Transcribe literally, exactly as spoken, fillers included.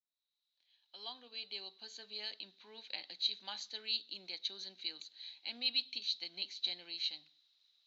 Along the way, they will persevere, improve, and achieve mastery in their chosen fields, and maybe teach the next generation.